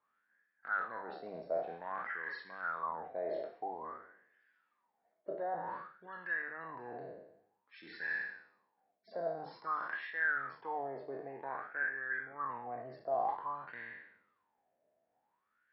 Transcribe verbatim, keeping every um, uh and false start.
I've never seen such a natural smile on her face before. "But then, one day at Uncle," she said, "Cinnamon started sharing stories with me that February morning when he stopped talking.